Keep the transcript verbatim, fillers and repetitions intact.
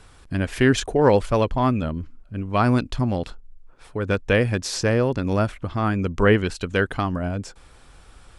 And a fierce quarrel fell upon them, and violent tumult, for that they had sailed and left behind the bravest of their comrades.